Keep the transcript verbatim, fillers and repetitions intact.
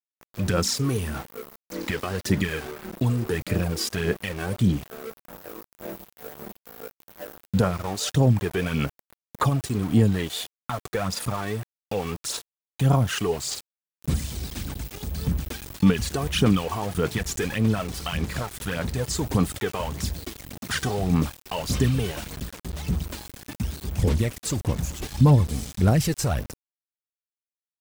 Das Meer. Gewaltige, unbegrenzte Energie. Daraus Strom gewinnen. Kontinuierlich, abgasfrei und geräuschlos. Mit deutschem Know-how wird jetzt in England ein Kraftwerk der Zukunft gebaut. Strom aus dem Meer. Projekt Zukunft. Morgen, gleiche Zeit.